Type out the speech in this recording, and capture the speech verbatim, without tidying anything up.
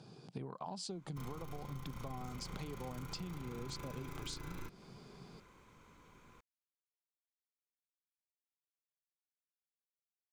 They were also convertible into bonds payable in ten years at eight percent.